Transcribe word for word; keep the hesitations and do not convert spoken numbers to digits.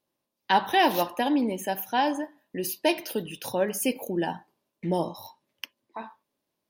Après avoir terminé sa phrase, le spectre du troll s'écroula, mort.